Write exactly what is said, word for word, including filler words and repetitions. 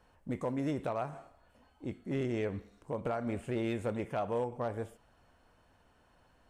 mi comidita, ¿va? Y, y comprar mi frisa, mi jabón, cosas.